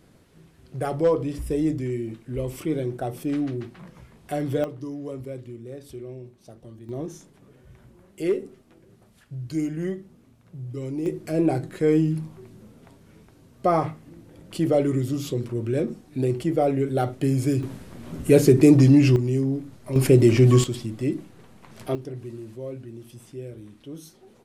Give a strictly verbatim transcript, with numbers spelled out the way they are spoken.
d'abord d'essayer de l'offrir un café ou un verre d'eau ou un verre de lait selon sa convenance et de lui donner un accueil, pas qui va lui résoudre son problème, mais qui va l'apaiser. Il y a certaines demi-journées où on fait des jeux de société entre bénévoles, bénéficiaires et tous.